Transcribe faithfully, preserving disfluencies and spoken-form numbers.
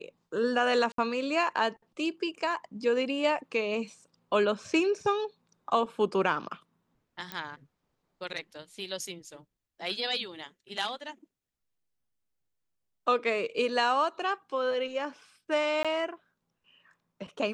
la de la familia atípica, yo diría que es o Los Simpsons o Futurama. Ajá, correcto, sí, Los Simpsons. Ahí lleva y una. ¿Y la otra? Ok, y la otra podría ser... Es que hay